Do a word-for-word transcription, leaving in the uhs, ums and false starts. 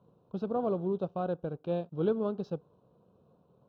Questa prova l'ho voluta fare perché volevo anche sapere